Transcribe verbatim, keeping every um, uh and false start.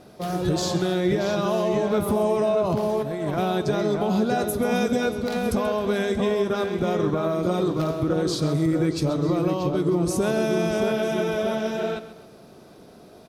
تشنه آب فرات اجل مهلت بده تا بگیرم در بغل قبر شهید کربلا. بگو حسین